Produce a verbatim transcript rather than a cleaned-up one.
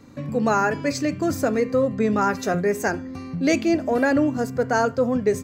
ਕੁਮਾਰ ਪਿਛਲੇ ਕੁਝ ਸਮੇਂ ਤੋਂ ਬਿਮਾਰ ਚੱਲ ਰਹੇ ਸਨ, ਲੇਕਿਨ ਉਹਨਾਂ ਨੂੰ ਹਸਪਤਾਲ ਤੋਂ ਹੁਣ